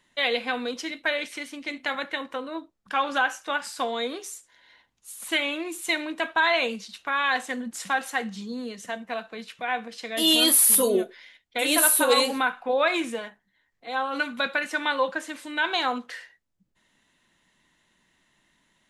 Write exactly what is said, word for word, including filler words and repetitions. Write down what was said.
É, ele realmente ele parecia assim que ele estava tentando causar situações sem ser muito aparente, tipo, ah, sendo disfarçadinho, sabe? Aquela coisa, tipo, ah, vou chegar de mansinho. Isso, Que aí se ela isso, falar ele, alguma coisa, ela não vai parecer uma louca sem fundamento.